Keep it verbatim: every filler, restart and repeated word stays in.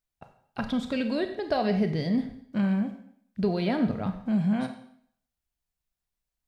att hon skulle gå ut med David Hedin, mm. då igen då då. Mm-hmm.